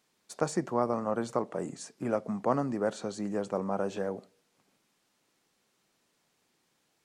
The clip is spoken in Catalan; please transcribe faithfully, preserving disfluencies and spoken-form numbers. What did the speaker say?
Està situada al nord-est del país i la componen diverses illes del mar Egeu.